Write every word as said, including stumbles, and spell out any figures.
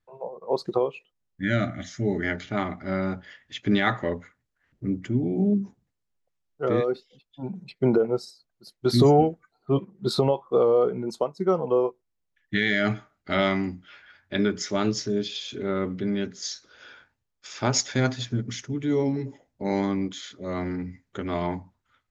ausgetauscht. Ja, ach so, ja klar. Äh, ich bin Jakob. Und du Ja, bist? ich, ich bin, ich bin Dennis. Bist, bist du, du- bist du noch äh, in den Zwanzigern oder? Ja, ja. Ähm, Ende zwanzig, äh, bin jetzt fast fertig mit dem Studium und ähm, genau.